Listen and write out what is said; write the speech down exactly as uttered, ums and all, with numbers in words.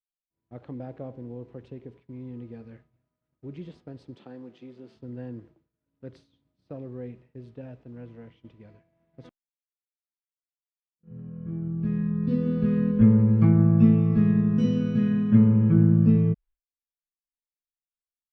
I'll come back up and we'll partake of communion together. Would you just spend some time with Jesus, and then let's celebrate his death and resurrection together.